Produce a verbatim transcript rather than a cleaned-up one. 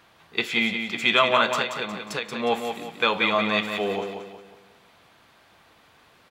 If you if you don't want to take them take them off, they'll be on there for